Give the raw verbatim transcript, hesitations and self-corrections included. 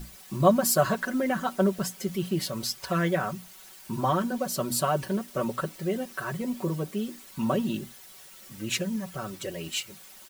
मम सहकर्मिणः अनुपस्थितिः संस्थायां मानवसंसाधनप्रमुखत्वेन कार्यं कुर्वती मयि विषण्णतां जनयिष्यति।